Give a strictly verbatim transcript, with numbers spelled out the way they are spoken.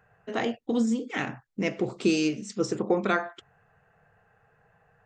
vai cozinhar, né? Porque se você for comprar